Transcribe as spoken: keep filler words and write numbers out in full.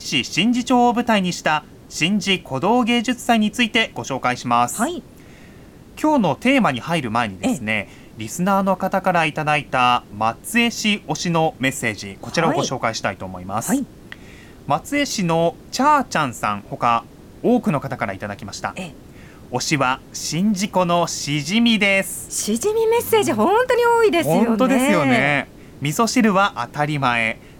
市宍道町を舞台にした宍道鼓動芸術祭についてご紹介します、はい、今日のテーマに入る前にですね、リスナーの方からいただいた松江市推しのメッセージ、こちらをご紹介したいと思います、はいはい、松江市のチャーちゃんさんほか多くの方からいただきました。推しは宍道湖のしじみです。しじみメッセージ本当に多いですよね。本当ですよね。味噌汁は当たり前、